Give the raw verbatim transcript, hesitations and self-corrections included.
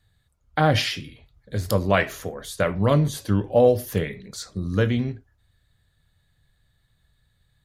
Ashi is the life force that runs through all things living